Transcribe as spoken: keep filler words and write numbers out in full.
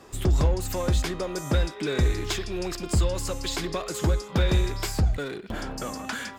Du raus, fahr ich lieber mit Bentley. Chicken Wings mit Sauce hab ich lieber als Wet Babes. Ey, ja.